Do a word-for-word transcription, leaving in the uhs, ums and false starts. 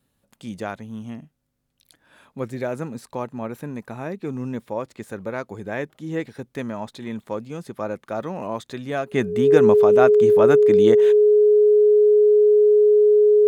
की जा रही हैं। वज़ीर-ए-आज़म स्कॉट मॉरिसन ने कहा है कि उन्होंने फ़ौज के सरबराह को हिदायत की है कि खित्ते में ऑस्ट्रेलियन फ़ौजियों, सिफारतकारों और ऑस्ट्रेलिया के दीगर मफादात की हिफाजत के लिए